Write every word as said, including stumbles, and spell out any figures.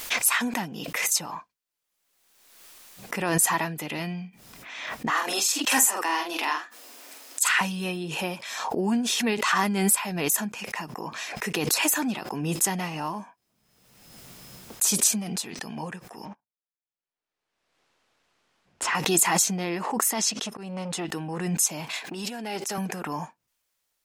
상당히 크죠. 그런 사람들은 남이 시켜서가 아니라 자의에 의해 온 힘을 다하는 삶을 선택하고 그게 최선이라고 믿잖아요. 지치는 줄도 모르고 자기 자신을 혹사시키고 있는 줄도 모른 채 미련할 정도로